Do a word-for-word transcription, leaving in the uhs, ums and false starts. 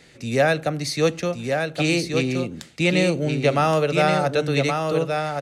actividad del C A M dieciocho, que eh, tiene un eh, llamado, ¿verdad?, a trato directo, ¿verdad?,